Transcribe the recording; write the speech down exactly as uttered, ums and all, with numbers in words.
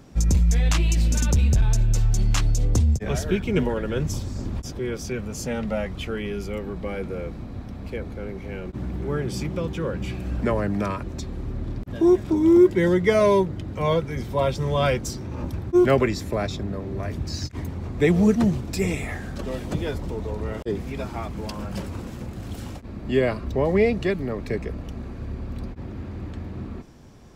Well, speaking of ornaments, let's go see if the sandbag tree is over by the Camp Cunningham. Wearing a seatbelt, George? No, I'm not. Whoop, whoop, here we go. Oh, he's flashing the lights. Nobody's flashing no lights. They wouldn't dare. George, you guys pulled over. Hey. Eat a hot blonde. Yeah, well, we ain't getting no ticket.